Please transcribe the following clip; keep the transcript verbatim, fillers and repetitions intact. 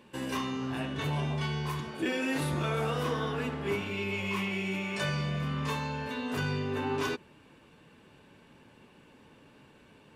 and walk through this world with me.